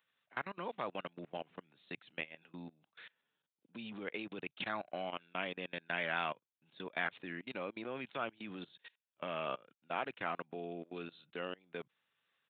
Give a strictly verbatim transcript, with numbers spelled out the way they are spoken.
I don't know if I want to move on from the sixth man who we were able to count on night in and night out until after, you know, I mean, the only time he was uh, not accountable was during the